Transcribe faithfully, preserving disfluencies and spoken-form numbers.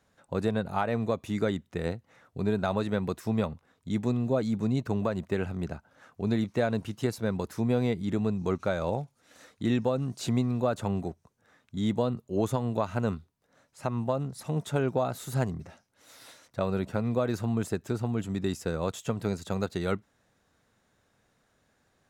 어제는 알엠과 B가 입대, 오늘은 나머지 멤버 두 명, 이분과 이분이 동반 입대를 합니다. 오늘 입대하는 비티에스 멤버 두 명의 이름은 뭘까요? 일 번 지민과 정국, 이 번 오성과 한음, 삼 번 성철과 수산입니다. 자, 오늘은 견과리 선물 세트 선물 준비되어 있어요. 추첨 통해서 정답자 십